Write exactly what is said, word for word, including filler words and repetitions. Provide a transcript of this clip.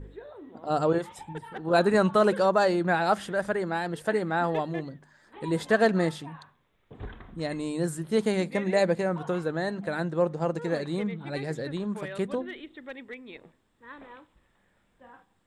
اه او يفتح. وبعدين ينطلق اه بقى، ما يعرفش بقى فارق معاه مش فارق معاه هو عموما. اللي يشتغل ماشي. يعني نزلت لي كده كام لعبه كده من بتوع زمان، كان عندي برضه هارد كده قديم على جهاز قديم، فكيته.